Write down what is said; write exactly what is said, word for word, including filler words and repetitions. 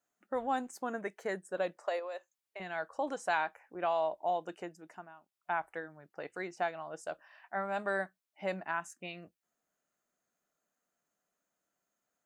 for once, one of the kids that I'd play with in our cul-de-sac, we'd all, all the kids would come out after and we'd play freeze tag and all this stuff. I remember him asking